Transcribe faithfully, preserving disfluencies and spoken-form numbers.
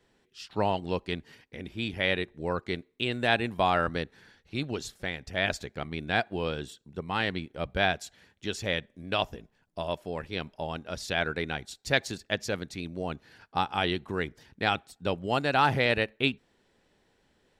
strong looking, and he had it working in that environment. He was fantastic. I mean, that was the Miami uh, Bats just had nothing uh, for him on a Saturday night. Texas at seventeen one, uh, I agree. Now, the one that I had at eight